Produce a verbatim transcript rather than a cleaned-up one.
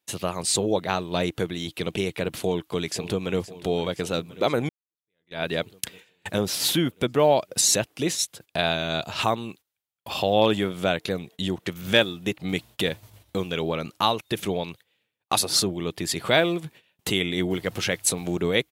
så att han såg alla i publiken och pekade på folk och liksom tummen upp och verkar så här, ja men glädje. En superbra setlist. Eh, han har ju verkligen gjort väldigt mycket under åren. Allt ifrån alltså solo till sig själv till i olika projekt som Voodoo X